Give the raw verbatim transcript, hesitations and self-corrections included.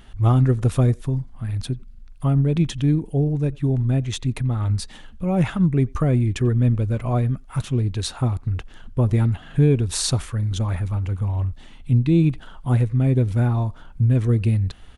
"Commander of the faithful," I answered, "I am ready to do all that your majesty commands, but I humbly pray you to remember that I am utterly disheartened by the unheard-of sufferings I have undergone. Indeed, I have made a vow never again